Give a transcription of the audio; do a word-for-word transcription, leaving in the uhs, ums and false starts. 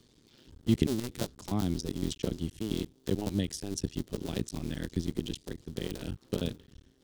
You can make up climbs that use juggy feet. They won't make sense if you put lights on there because you could just break the beta. But